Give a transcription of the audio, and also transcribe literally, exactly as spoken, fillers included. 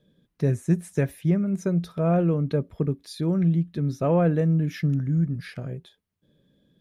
Der Sitz der Firmenzentrale und der Produktion liegt im sauerländischen Lüdenscheid.